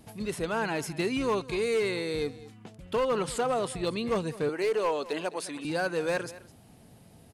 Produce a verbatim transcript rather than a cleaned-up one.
Fin de semana, y si te digo que todos los sábados y domingos de febrero tenés la posibilidad de ver